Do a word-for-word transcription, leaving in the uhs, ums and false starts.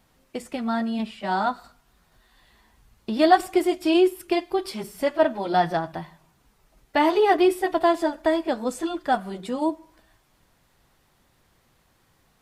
इसके मानी है शाख। ये लफ्ज किसी चीज के कुछ हिस्से पर बोला जाता है। पहली हदीस से पता चलता है कि गुस्ल का वजूब